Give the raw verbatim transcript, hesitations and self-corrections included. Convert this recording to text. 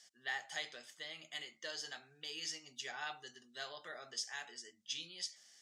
that type of thing, and it does an amazing job. The developer of this app is a genius.